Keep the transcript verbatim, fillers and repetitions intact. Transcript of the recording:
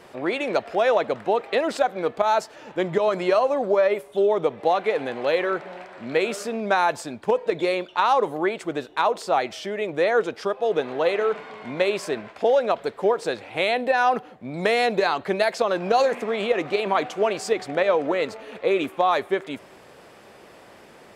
Reading the play like a book, intercepting the pass, then going the other way for the bucket, and then later, Mason Madsen put the game out of reach with his outside shooting. There's a triple, then later, Mason pulling up the court, says hand down, man down, connects on another three. He had a game-high twenty-six. Mayo wins eighty-five fifty.